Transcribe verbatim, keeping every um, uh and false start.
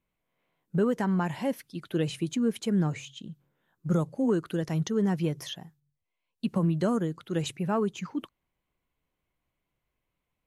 Były tam marchewki, które świeciły w ciemności, brokuły, które tańczyły na wietrze i pomidory, które śpiewały cichutko.